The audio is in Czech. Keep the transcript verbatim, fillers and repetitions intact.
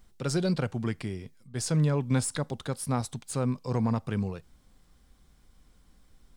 Prezident republiky by se měl dneska potkat s nástupcem Romana Prymuly.